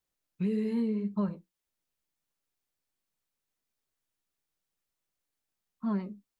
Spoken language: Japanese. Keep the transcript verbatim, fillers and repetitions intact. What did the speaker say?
ええ、はい。はい。